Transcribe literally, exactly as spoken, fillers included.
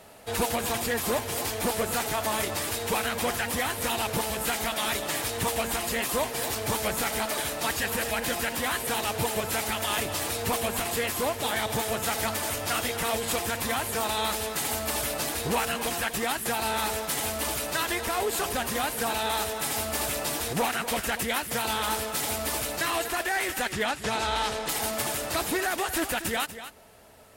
Punguza mchezo, punguza kamari. Wanangoja kianza la punguza kamari. Punguza mchezo, punguza kamari. Macheze macheze kianza la punguza kamari. Punguza mchezo, maya punguza kamari. Na mikausho kianza la. Wanangoja kianza la. Na mikausho kianza la. Wanangoja kianza la. Na ostadei kianza la. Kapile watu kianza la.